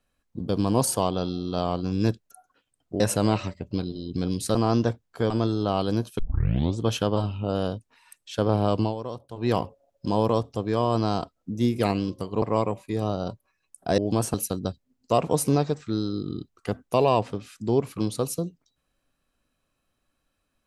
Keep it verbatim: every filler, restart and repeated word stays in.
بمنصة على ال... على النت. ويا سماحة كانت من ال- من المسلسل عندك عمل على نتفلكس مناسبة شبه شبه ما وراء الطبيعة. ما وراء الطبيعة أنا دي عن تجربة أعرف فيها. أي مسلسل ده تعرف أصلا إنها كانت في ال... كانت طالعة في في دور في المسلسل.